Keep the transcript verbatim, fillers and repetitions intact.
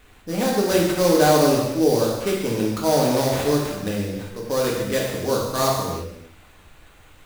They had to lay Toad out on the floor, kicking and calling all sorts of names before they could get to work properly.